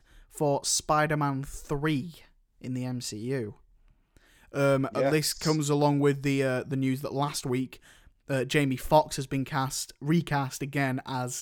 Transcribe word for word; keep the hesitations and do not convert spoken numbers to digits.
for Spider-Man three in the M C U. Um, yes. And this comes along with the uh, the news that last week uh, Jamie Foxx has been cast recast again as